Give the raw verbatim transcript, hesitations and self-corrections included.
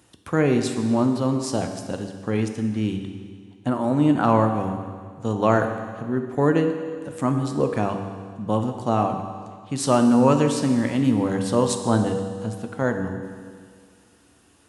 Praise from one's own sex that is praised indeed. And only an hour ago, the lark had reported that from his lookout above the cloud, he saw no other singer anywhere so splendid as the cardinal.